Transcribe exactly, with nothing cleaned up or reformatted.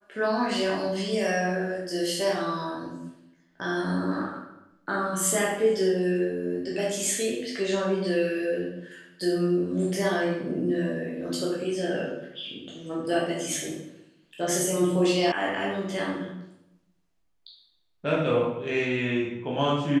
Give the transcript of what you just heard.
Plan, j'ai envie euh, de faire un, un, un C A P de, de pâtisserie, puisque j'ai envie de, de monter un- une, une entreprise euh, qui- pour vendre de la pâtisserie. Donc ça, c'est mon projet à, à long terme. D'accord. Et comment tu